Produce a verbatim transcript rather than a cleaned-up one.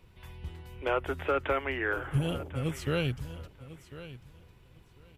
Now it's that time of year. Yeah, that's right. That's right.